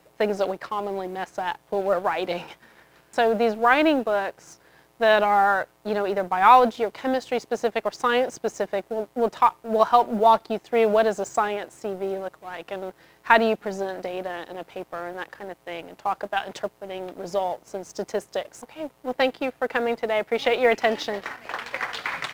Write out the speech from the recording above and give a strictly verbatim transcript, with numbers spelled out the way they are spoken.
things that we commonly mess up when we're writing. So these writing books that are, you know, either biology or chemistry specific or science specific will, will, talk, will help walk you through what does a science C V look like and how do you present data in a paper and that kind of thing, and talk about interpreting results and statistics. Okay, well, thank you for coming today. I appreciate your attention.